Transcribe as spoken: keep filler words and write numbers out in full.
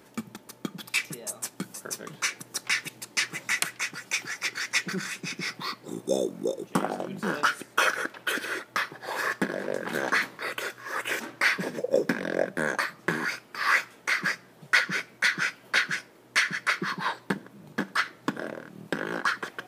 Yeah. Perfect. James says,